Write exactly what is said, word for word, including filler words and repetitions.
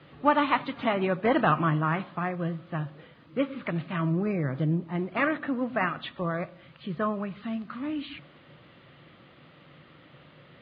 What I have to tell you a bit about my life, I was, uh, this is going to sound weird, and, and Erica will vouch for it. She's always saying, Grace,